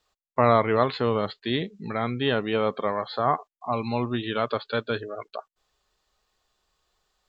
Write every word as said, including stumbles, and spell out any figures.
Per arribar al seu destí, Brandy havia de travessar el molt vigilat estret de Gibraltar.